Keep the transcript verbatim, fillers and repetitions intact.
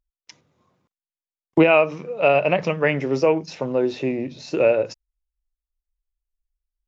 we have uh, an excellent range of results from those who uh,